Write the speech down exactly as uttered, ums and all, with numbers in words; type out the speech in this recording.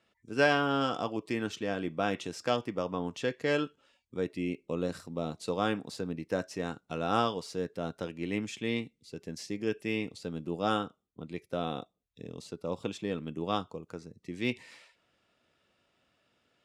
וזה היה הרוטינה שלי, היה לי בית שהזכרתי ב-ארבע מאות שקל, והייתי הולך בצהריים, עושה מדיטציה על ההר, עושה את התרגילים שלי, עושה טנסיגרטי, עושה מדורה, מדליק את ה... עושה את האוכל שלי על מדורה, הכל כזה טבעי.